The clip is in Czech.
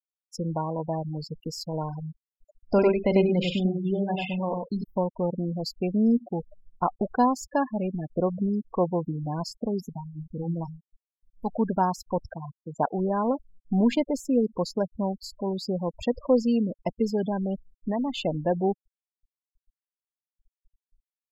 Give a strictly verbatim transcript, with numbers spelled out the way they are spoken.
cymbálové muziky Solán. Tolik tedy dnešní díl našeho i folklorního zpěvníku a ukázka hry na drobný kovový nástroj zvaný rumle. Pokud vás podcast zaujal, můžete si jej poslechnout spolu s jeho předchozími epizodami na našem webu